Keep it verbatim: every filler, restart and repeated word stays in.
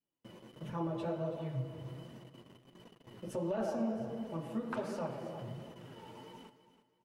of how much I love you. It's a lesson on fruitful suffering.